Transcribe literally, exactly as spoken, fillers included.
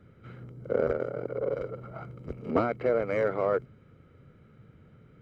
Uh, my telling Earhart